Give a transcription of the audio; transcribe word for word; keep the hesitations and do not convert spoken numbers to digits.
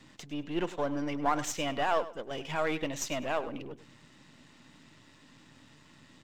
to be beautiful, and then they want to stand out, but like, how are you going to stand out when you look